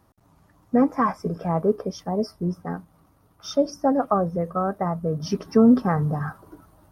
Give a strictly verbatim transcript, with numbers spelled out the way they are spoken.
من تحصیل کرده کشور سوئیسم. شش سال آزگار در بلژیک جون کندم.